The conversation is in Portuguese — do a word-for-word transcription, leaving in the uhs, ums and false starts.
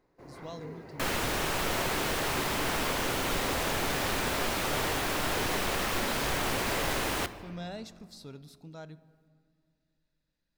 Visual e multimédia. Foi uma ex-professora do secundário